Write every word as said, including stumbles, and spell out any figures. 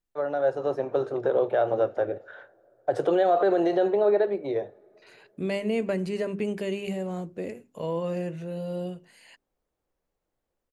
वरना वैसे तो सिंपल चलते रहो, क्या मजा आता है। अच्छा, तुमने वहाँ पे बंजी जंपिंग वगैरह भी की है? मैंने बंजी जंपिंग करी है वहाँ पे। और